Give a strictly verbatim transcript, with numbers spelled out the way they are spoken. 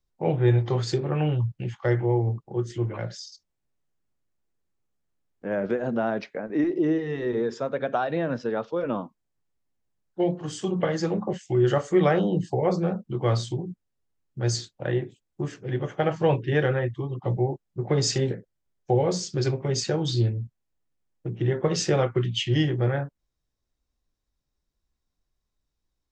Vamos ver, né? Torcer para não, não ficar igual outros lugares. É verdade, cara. E, e Santa Catarina, você já foi ou não? Pô, pro sul do país eu nunca fui. Eu já fui lá em Foz, né, do Iguaçu, mas aí fui ali para ficar na fronteira, né, e tudo, acabou. Eu conheci Foz, mas eu não conhecia a usina. Eu queria conhecer lá Curitiba, né?